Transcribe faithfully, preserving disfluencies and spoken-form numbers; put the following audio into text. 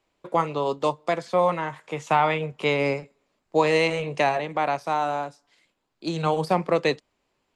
cuando dos personas que saben que pueden quedar embarazadas y no usan protección